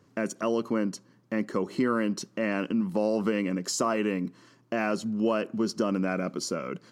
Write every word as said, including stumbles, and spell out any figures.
as eloquent and coherent and involving and exciting as what was done in that episode.